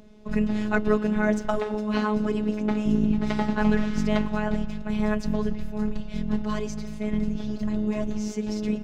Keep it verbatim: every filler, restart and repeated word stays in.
Our broken hearts, oh, how muddy we can be. I'm learning to stand quietly, my hands folded before me. My body's too thin, and in the heat I wear these city streets.